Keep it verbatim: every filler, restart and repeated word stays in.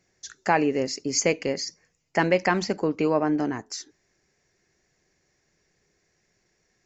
càlides i seques, també camps de cultiu abandonats.